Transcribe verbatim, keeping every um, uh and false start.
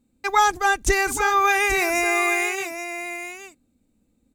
Wash my tears away.